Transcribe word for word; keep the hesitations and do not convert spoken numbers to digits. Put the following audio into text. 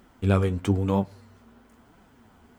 duemilaventuno